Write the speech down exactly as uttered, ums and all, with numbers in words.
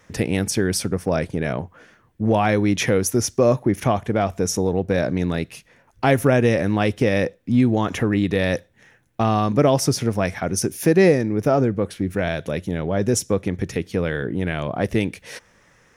To answer sort of like, you know, why we chose this book, we've talked about this a little bit. I mean, like, I've read it and like it. You want to read it. Um, but also sort of like, how does it fit in with other books we've read? Like, you know, why this book in particular? You know, I think